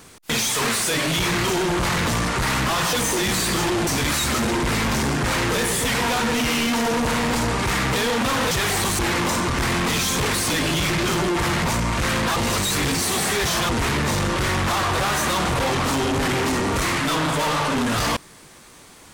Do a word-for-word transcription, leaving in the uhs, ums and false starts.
Estou seguindo a Jesus Cristo, esse caminho eu não Jesus. Estou seguindo a Jesus Cristo, atrás não volto, não volto não.